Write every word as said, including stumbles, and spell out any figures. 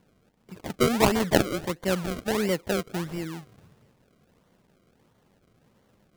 Envoyer dans cet établissement les temps conviennent.